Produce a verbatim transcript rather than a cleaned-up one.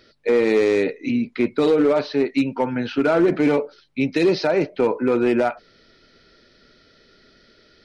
eh, y que todo lo hace inconmensurable, pero interesa esto, lo de la